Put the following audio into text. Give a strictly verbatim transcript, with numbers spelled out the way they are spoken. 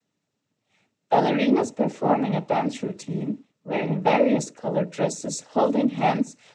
Ballerinas performing a dance routine, wearing various colored dresses, holding hands,